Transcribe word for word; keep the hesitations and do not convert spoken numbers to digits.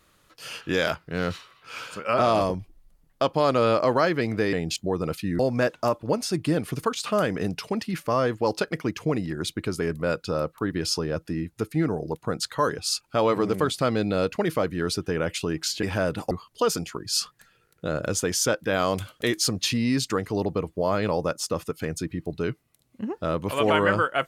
Yeah, yeah. Like, um, upon uh, arriving, they changed more than a few. All met up once again for the first time in twenty-five, well, technically twenty years, because they had met uh, previously at the, the funeral of Prince Carius. However, mm. the first time in uh, twenty-five years that they had actually exchanged, had pleasantries. Uh, as they sat down, ate some cheese, drank a little bit of wine, all that stuff that fancy people do. Mm-hmm. Uh, before, I remember, uh,